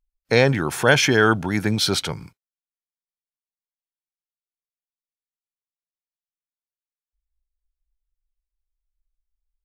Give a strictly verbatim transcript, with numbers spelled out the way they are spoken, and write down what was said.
and your fresh air breathing system.